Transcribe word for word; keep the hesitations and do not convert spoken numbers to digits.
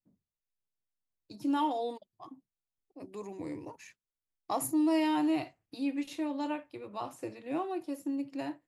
İkna olmama durumuymuş. Aslında yani iyi bir şey olarak gibi bahsediliyor ama kesinlikle